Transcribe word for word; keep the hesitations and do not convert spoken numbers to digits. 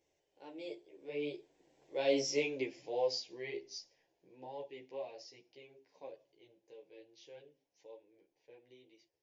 Amid rate rising divorce rates, more people are seeking court intervention for family disputes.